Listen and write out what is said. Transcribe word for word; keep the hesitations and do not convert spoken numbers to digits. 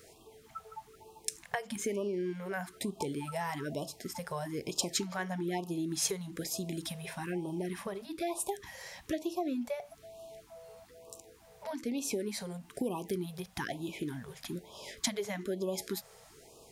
anche se non, non ha tutte le gare, vabbè, tutte queste cose, e c'è cinquanta miliardi di missioni impossibili che vi faranno andare fuori di testa. Praticamente molte missioni sono curate nei dettagli fino all'ultimo. Cioè, ad esempio, dovrai spostare